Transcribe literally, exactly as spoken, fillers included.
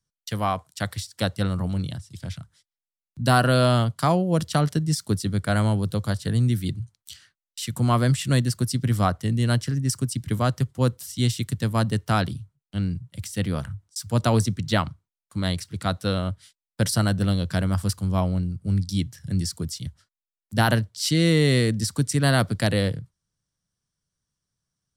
ceva ce a câștigat el în România, să zic așa. Dar ca orice altă discuție pe care am avut-o cu acel individ și cum avem și noi discuții private, din acele discuții private pot ieși câteva detalii în exterior. Se pot auzi pe geam, cum mi-a explicat persoana de lângă, care mi-a fost cumva un, un ghid în discuție. Dar ce discuțiile alea pe care